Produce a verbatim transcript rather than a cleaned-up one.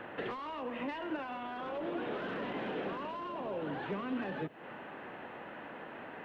Oh, hello. Oh, John has a...